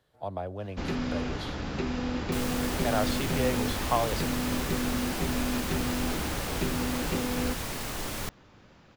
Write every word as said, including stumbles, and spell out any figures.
on my winning Vegas. And our C P A was Holly.